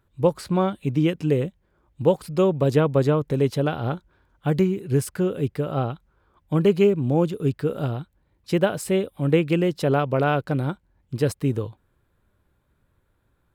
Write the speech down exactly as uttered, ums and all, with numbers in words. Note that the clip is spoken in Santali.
ᱵᱚᱠᱥᱢᱟ ᱤᱫᱤᱭᱮᱫ ᱞᱮ ᱵᱚᱠᱥ ᱫᱚ ᱵᱟᱡᱟᱣ ᱵᱟᱡᱟᱣ ᱛᱮᱞᱮ ᱪᱟᱞᱟᱜᱼᱟ ᱾ ᱟᱹᱰᱤ ᱨᱟᱹᱥᱠᱟᱹ ᱟᱹᱭᱠᱟᱹᱜᱼᱟ ᱚᱸᱰᱮᱜᱮ ᱢᱚᱸᱡᱽ ᱟᱹᱭᱠᱟᱹᱜᱼᱟ ᱪᱮᱫᱟᱜ ᱥᱮ ᱚᱸᱰᱮ ᱜᱮᱞᱮ ᱪᱟᱞᱟᱣ ᱵᱟᱲᱟ ᱟᱠᱟᱱᱟ ᱡᱟᱹᱥᱛᱤ ᱫᱚ ᱾